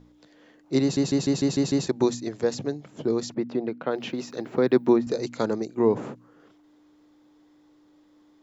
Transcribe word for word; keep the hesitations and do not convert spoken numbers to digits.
It is to boost investment flows between the countries and further boost their economic growth.